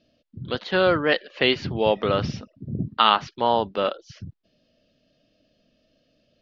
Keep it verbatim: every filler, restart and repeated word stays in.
Mature red-faced warblers are small birds.